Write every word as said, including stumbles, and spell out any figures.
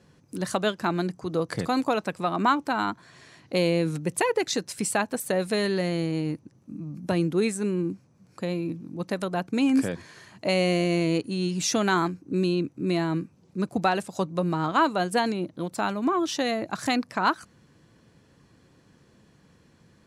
לחבר כמה נקודות. כן. קודם כל, אתה כבר אמרת, ובצדק, שתפיסת הסבל באינדואיזם, אוקיי, whatever that means, כן. היא שונה מהמקובל לפחות במערב, ועל זה אני רוצה לומר שאכן כך,